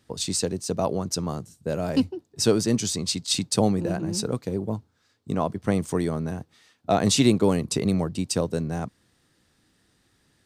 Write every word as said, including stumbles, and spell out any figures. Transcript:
Well, she said it's about once a month that I, so it was interesting. She, she told me that mm-hmm. and I said, okay, well, you know, I'll be praying for you on that. Uh, and she didn't go into any more detail than that.